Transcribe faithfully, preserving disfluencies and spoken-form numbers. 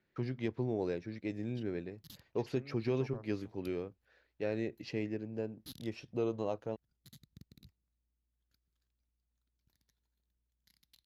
Çocuk yapılmamalı yani. Çocuk edinilmemeli. Yoksa Kesinlikle çocuğa da çok çok yazık haklısın. oluyor. Yani şeylerinden, yaşıtlarından, akran